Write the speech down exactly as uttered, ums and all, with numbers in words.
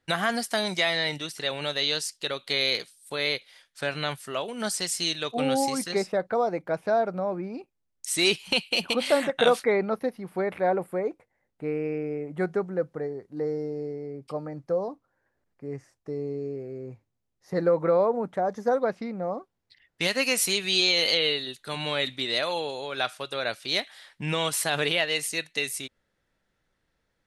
Ajá, no están ya en la industria. Uno de ellos creo que fue Fernand Flow, no sé si lo Uy, conociste. que se acaba de casar, ¿no? Vi. Sí. Y justamente Ah, creo que, no sé si fue real o fake, que YouTube le, pre- le comentó que este se logró, muchachos, algo así, ¿no? fíjate que sí vi el, como el video o la fotografía. No sabría decirte si